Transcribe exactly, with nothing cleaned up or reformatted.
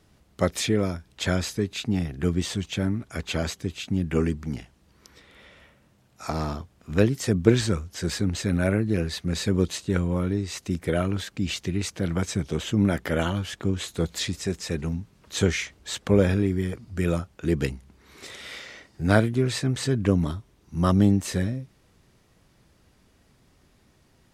patřila částečně do Vysočan a částečně do Libně. A velice brzo, co jsem se narodil, jsme se odstěhovali z té královské čtyři sta dvacet osm na královskou sto třicet sedm, což spolehlivě byla Libeň. Narodil jsem se doma, mamince,